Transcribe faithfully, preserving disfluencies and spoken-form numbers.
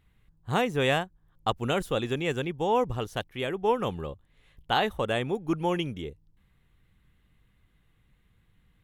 High Jaya, আপোনাৰ ছোৱালীজনী এজনী বৰ ভাল ছাত্ৰী আৰু বৰ নম্ৰ। তাই সদায় মোক গুড মৰ্ণিং দিয়ে।